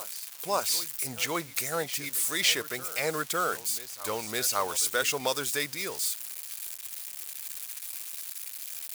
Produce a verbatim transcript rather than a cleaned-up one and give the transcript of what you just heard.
Plus, enjoy guaranteed free shipping and returns. Don't miss our special Mother's Day deals.